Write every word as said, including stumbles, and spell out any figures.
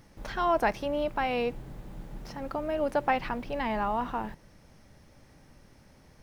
ถ้าออกจากที่นี่ไปฉันก็ไม่รู้จะไปทำที่ไหนแล้วอะค่ะ